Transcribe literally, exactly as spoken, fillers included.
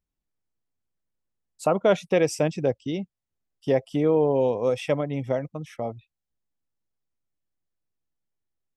Sabe o que eu acho interessante daqui? Que aqui o, o- chama de inverno quando chove.